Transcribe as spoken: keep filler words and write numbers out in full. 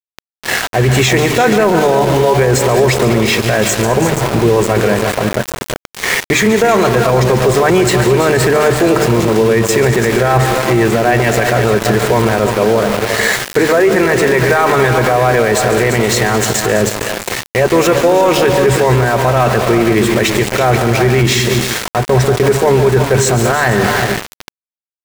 А ведь еще не так давно многое из того, что ныне считается нормой, было за гранью фантастики. Еще недавно для того, чтобы позвонить в иной населенный пункт, нужно было идти на телеграф и заранее заказывать телефонные разговоры, предварительно телеграммами договариваясь о времени сеанса связи. Это уже позже телефонные аппараты появились почти в каждом жилище. О том, что телефон будет персональным,